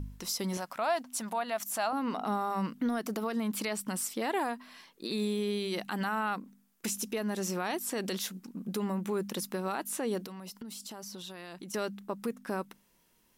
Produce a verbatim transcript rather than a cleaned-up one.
это все не закроет. Тем более, в целом, э, ну, это довольно интересная сфера, и она постепенно развивается, и дальше, думаю, будет развиваться. Я думаю, ну, сейчас уже идет попытка